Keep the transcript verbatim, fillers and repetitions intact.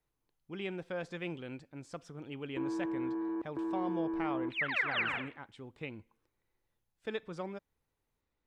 William the First of England and subsequently William the Second held far more power in French lands than the actual king. Philip was on the